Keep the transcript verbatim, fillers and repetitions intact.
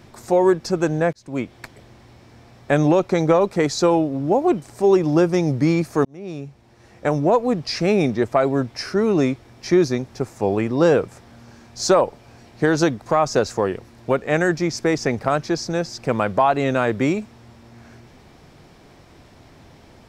forward to the next week and look and go, okay, so what would fully living be for me? And what would change if I were truly choosing to fully live? So here's a process for you. What energy, space, and consciousness can my body and I be?